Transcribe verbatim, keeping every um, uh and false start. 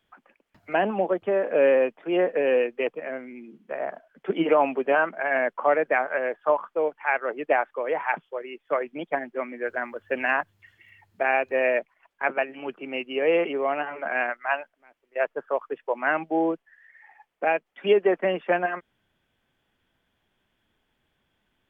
من موقع که توی تو ایران بودم کار ساخت و طراحی دستگاه‌های حفاری سایدنیک انجام میدادم واسه نفت. بعد اولین مولتی مدیای ایران هم من مسئولیت ساختش با من بود. بعد توی دتنشن هم